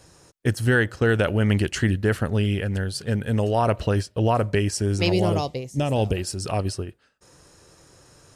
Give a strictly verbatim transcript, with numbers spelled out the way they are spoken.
it's very clear that women get treated differently. And there's in, in a lot of place, a lot of bases, maybe not of, all bases, not all bases, obviously.